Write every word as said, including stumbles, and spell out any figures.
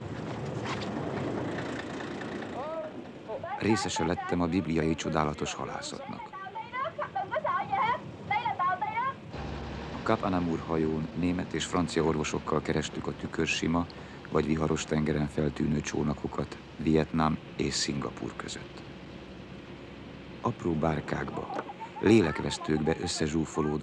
Részese lettem a bibliai csodálatos halászatnak. A Cap Anamur hajón német és francia orvosokkal kerestük a tükörsima vagy viharos tengeren feltűnő csónakokat Vietnám és Szingapúr között. Apró bárkákba, lélekvesztőkbe összezsúfolódva